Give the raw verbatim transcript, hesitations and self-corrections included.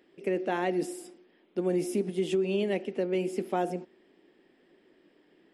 secretários do município de Juína, que também se fazem